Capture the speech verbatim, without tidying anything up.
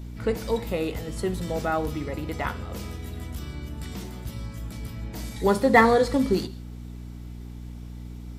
Click OK and The Sims Mobile will be ready to download. Once the download is complete,